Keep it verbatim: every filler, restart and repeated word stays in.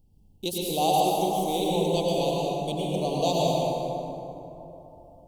ਇਸ ਕਲਾਸ ਵਿੱਚ ਫੇਲ ਹੋਣ ਦਾ ਖਿਆਲ ਮੈਨੂੰ ਡਰਾਉਂਦਾ ਹੈ।